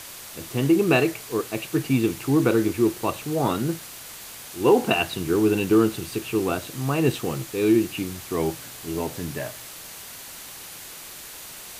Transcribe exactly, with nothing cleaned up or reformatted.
Attending a medic or expertise of two or better gives you a plus one. Low passenger with an endurance of six or less, minus one. Failure to achieve the throw results in death.